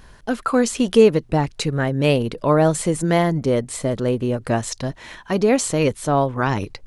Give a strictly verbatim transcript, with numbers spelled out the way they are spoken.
"Of course he gave it back to my maid, or else his man did," said Lady Augusta. "I dare say it's all right."